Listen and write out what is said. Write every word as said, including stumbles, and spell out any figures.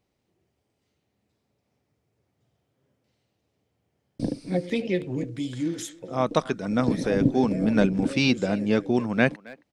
I think it would be useful. أعتقد أنه سيكون من المفيد أن يكون هناك